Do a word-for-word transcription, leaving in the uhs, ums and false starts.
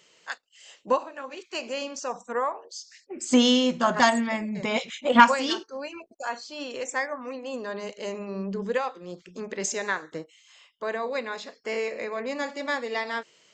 ¿Vos no viste Games of Thrones? Sí, Así, totalmente. ¿Es bueno, así? estuvimos allí, es algo muy lindo en, e- en Dubrovnik, impresionante. Pero bueno, ya te- eh, volviendo al tema de la Navidad.